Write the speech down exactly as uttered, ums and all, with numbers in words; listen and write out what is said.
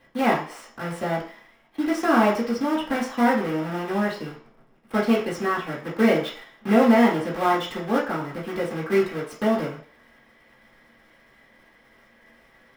Yes, I said, and besides, it does not press hardly on the minority. For take this matter of the bridge, no man is obliged to work on it if he doesn't agree to its building.